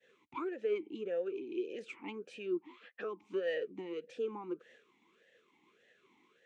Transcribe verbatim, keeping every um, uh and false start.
part of it, you know, is trying to help the, the team on the